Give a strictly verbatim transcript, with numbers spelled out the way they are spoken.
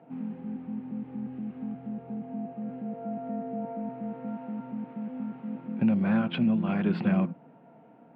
And imagine the light is now